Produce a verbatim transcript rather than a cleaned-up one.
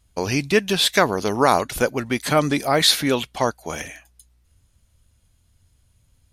he did discover the route that would become the Icefield Parkway.